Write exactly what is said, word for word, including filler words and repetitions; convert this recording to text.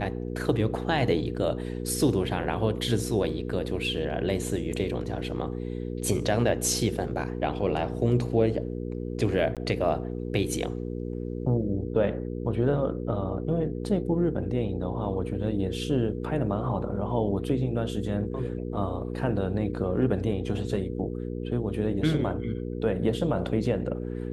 在特别快的一个速度上，然后制作一个就是类似于这种叫什么紧张的气氛吧，然后来烘托就是这个背景。嗯，对，我觉得呃，因为这部日本电影的话，我觉得也是拍的蛮好的。然后我最近一段时间呃看的那个日本电影就是这一部，所以我觉得也是蛮、嗯、对，也是蛮推荐的。